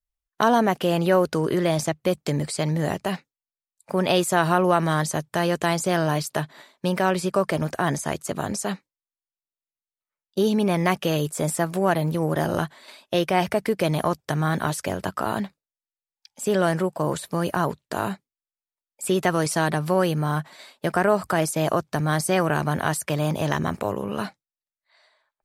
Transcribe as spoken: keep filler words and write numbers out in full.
Alamäkeen joutuu yleensä pettymyksen myötä, kun ei saa haluamaansa tai jotain sellaista, minkä olisi kokenut ansaitsevansa. Ihminen näkee itsensä vuoren juurella, eikä ehkä kykene ottamaan askeltakaan. Silloin rukous voi auttaa. Siitä voi saada voimaa, joka rohkaisee ottamaan seuraavan askeleen elämänpolulla.